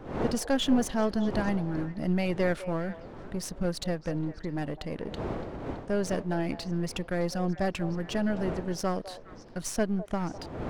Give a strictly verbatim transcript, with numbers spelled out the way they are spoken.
The discussion was held in the dining room, and may, therefore, be supposed to have been premeditated. Those at night in Mister Gray's own bedroom were generally the result of sudden thought,